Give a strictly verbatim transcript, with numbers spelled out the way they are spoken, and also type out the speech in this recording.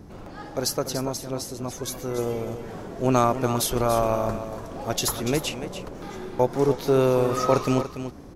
Prestația noastră astăzi n-a fost una pe măsura acestui meci. Au apărut foarte mult